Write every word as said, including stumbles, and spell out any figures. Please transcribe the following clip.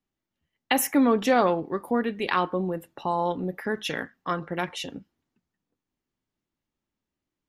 Eskimo Joe recorded the album with Paul McKercher on production.